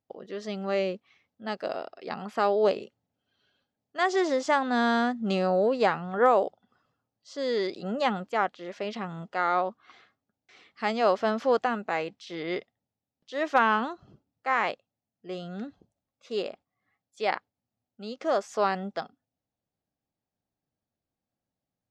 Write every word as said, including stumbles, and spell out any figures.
就是因为那个羊骚味。那事实上呢，牛羊肉是营养价值非常高，含有丰富蛋白质、脂肪、钙、磷、铁、钾、尼克酸等。